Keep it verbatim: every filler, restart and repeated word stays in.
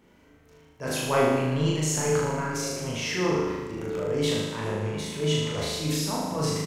That's why we need a cycle analysis to ensure the preparation and administration to achieve some positive